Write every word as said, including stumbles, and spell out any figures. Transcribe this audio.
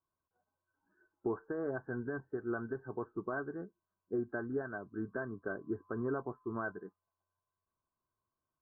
Posee ascendencia irlandesa por su padre e italiana, británica y española por su madre.